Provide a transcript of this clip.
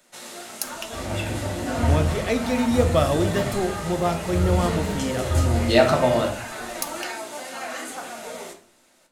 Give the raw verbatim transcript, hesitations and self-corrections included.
Mwangi aingĩririe mbaũ ithatũ mũthako-inĩ wa mũbira ũmwe.